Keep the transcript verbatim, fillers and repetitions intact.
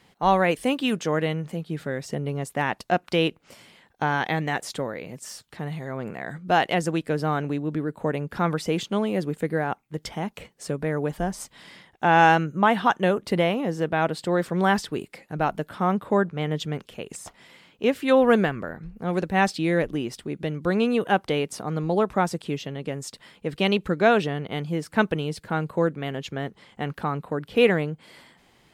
All right. Thank you, Jordan. Thank you for sending us that update uh, and that story. It's kind of harrowing there. But as the week goes on, we will be recording conversationally as we figure out the tech, so bear with us. Um, my hot note today is about a story from last week about the Concord Management case. If you'll remember, over the past year at least, we've been bringing you updates on the Mueller prosecution against Evgeny Prigozhin and his companies Concord Management and Concord Catering.